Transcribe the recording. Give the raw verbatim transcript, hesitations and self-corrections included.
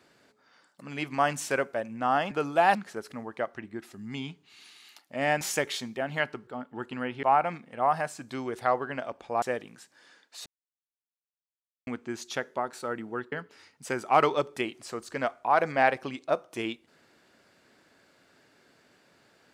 I'm going to leave mine set up at nine. The last, because that's going to work out pretty good for me. And section down here at the working right here bottom, it all has to do with how we're going to apply settings. So with this checkbox already worked here, it says auto update. So it's going to automatically update